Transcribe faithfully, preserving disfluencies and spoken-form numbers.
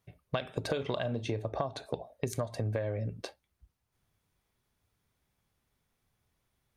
like the total energy of a particle, is not invariant.